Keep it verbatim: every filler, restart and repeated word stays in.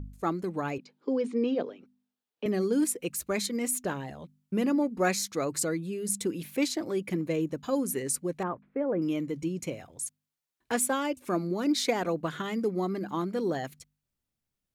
from the right who is kneeling. In a loose expressionist style, minimal brushstrokes are used to efficiently convey the poses without filling in the details. Aside from one shadow behind the woman on the left,